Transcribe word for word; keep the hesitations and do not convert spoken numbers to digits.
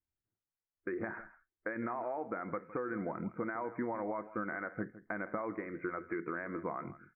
Yeah. And not all of them, but certain ones. So now if you want to watch certain N F L games, you're going to have to do it through Amazon.